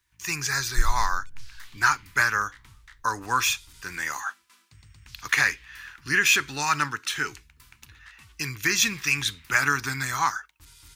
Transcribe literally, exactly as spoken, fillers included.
things as they are, not better or worse than they are. Okay, leadership law number two. Envision things better than they are.